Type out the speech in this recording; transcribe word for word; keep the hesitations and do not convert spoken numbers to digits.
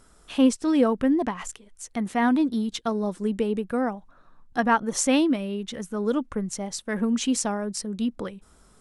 hastily opened the baskets and found in each a lovely baby girl, about the same age as the little princess for whom she sorrowed so deeply.